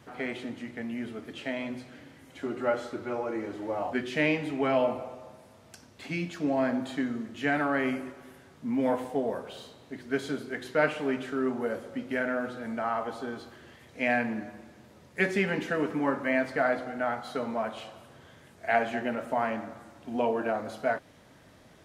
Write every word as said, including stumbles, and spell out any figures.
Applications you can use with the chains to address stability as well. The chains will teach one to generate more force. This is especially true with beginners and novices, and it's even true with more advanced guys, but not so much as you're going to find lower down the spectrum.